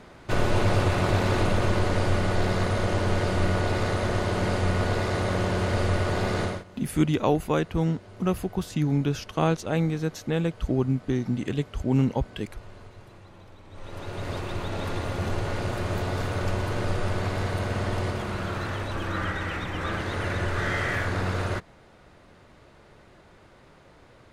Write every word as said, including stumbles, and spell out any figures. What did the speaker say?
Die für die Aufweitung oder Fokussierung des Strahls eingesetzten Elektroden bilden die Elektronenoptik.